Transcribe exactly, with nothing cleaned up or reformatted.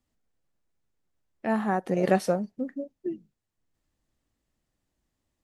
Ajá, tenéis razón. Ujú.